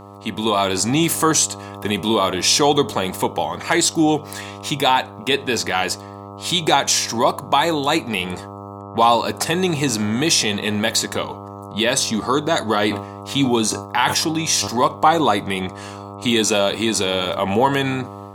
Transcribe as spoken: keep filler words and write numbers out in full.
He blew out his knee first, then he blew out his shoulder playing football in high school. He got, get this guys, he got struck by lightning while attending his mission in Mexico. Yes, you heard that right. He was actually struck by lightning. He is a he is a, a Mormon